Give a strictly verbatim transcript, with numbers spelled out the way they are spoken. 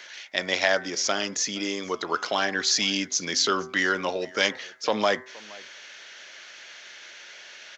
and they have the assigned seating with the recliner seats, and they serve beer and the whole thing. So I'm like,